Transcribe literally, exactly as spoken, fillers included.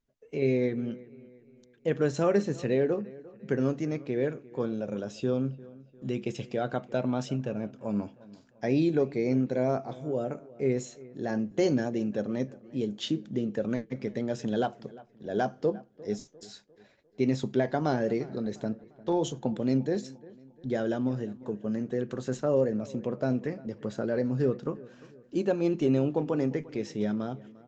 Em, el procesador es el cerebro, pero no tiene que ver con la relación de que si es que va a captar más internet o no. Ahí lo que entra a jugar es la antena de internet y el chip de internet que tengas en la laptop. La laptop es, tiene su placa madre, donde están todos sus componentes. Ya hablamos del componente del procesador, el más importante, después hablaremos de otro. Y también tiene un componente que se llama